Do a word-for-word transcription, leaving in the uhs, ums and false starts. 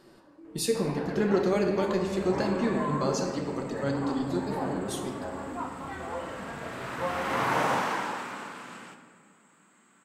I secondi potrebbero trovare di qualche difficoltà in più in base al tipo particolare di utilizzo che fanno nello suite.